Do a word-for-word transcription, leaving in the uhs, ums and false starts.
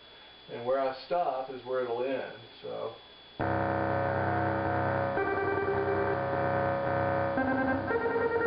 And where I stop is where it'll end. So.